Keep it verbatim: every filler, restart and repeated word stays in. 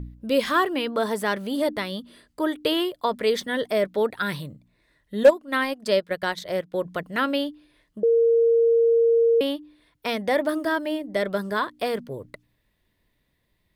बिहार में ॿ हज़ार वीह ताईं कुल टे ऑपरेशनल एयरपोर्ट आहिनि, लोकनायक जयप्रकाश एयरपोर्ट पटना में ऐं दरभंगा में दरभंगा एयरपोर्ट।